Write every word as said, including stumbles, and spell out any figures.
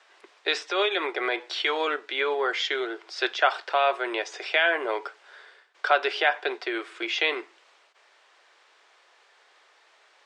Is dóilm go mbeidh ceol bio ar siúl sa teach tábhairne sa chearnóg, cad a cheapann tú faoi sin?